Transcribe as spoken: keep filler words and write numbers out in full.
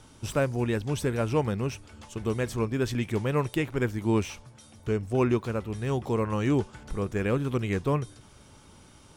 σωστά εμβολιασμούς σε εργαζόμενους στον τομέα της φροντίδας ηλικιωμένων και εκπαιδευτικούς. Το εμβόλιο κατά του νέου κορονοϊού, προτεραιότητα των ηγετών,